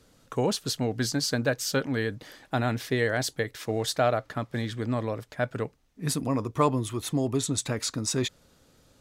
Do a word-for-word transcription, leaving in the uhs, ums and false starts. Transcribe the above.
course for small business, and that's certainly a, an unfair aspect for startup companies with not a lot of capital. Isn't one of the problems with small business tax concessions